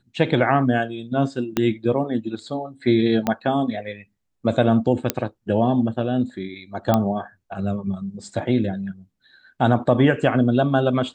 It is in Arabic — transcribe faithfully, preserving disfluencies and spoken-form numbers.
بشكل عام يعني الناس اللي يقدرون يجلسون في مكان، يعني مثلا طول فترة دوام مثلا في مكان واحد، أنا م- مستحيل يعني. أنا أنا بطبيعتي يعني من لما لما